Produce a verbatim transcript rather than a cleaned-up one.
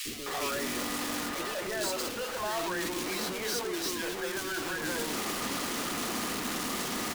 Sorry. Yeah, yeah, the system operating, he's usually just native refrigerant.